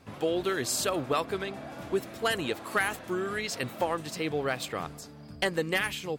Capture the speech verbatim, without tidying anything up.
Boulder is so welcoming, with plenty of craft breweries and farm-to-table restaurants. And the National